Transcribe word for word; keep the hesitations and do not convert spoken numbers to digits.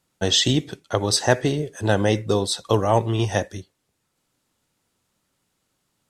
My sheep, I was happy and I made those around me happy.